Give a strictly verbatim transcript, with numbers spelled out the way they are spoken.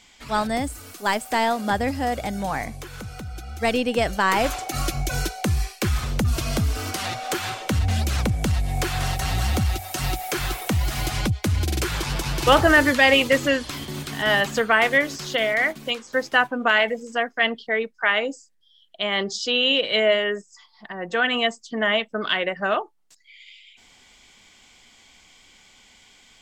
wellness, lifestyle, motherhood, and more. Ready to get vibed? Welcome, everybody. This is uh, Survivors Share. Thanks for stopping by. This is our friend Carrie Price, and she is uh, joining us tonight from Idaho.